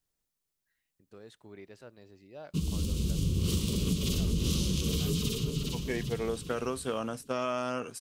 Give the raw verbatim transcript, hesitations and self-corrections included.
Entonces cubrir esa necesidad con los carros. Ok, pero los carros se van a estar,